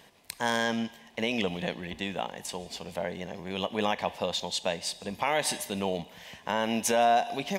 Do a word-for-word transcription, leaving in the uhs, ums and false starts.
Um, in England, we don't really do that. It's all sort of very, you know, we, we like our personal space. But in Paris, it's the norm. And uh, we came